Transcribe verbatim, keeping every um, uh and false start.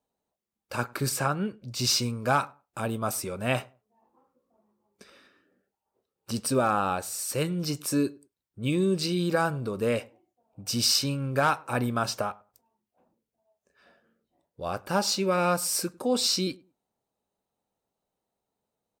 たくさん自信がありますよね。実は先日ニュージーランドで地震がありました。私は少し